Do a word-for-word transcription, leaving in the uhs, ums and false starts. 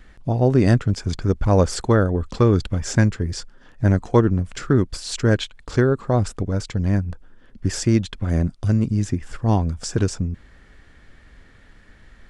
All the entrances to the palace square were closed by sentries, and a cordon of troops stretched clear across the western end, besieged by an uneasy throng of citizens.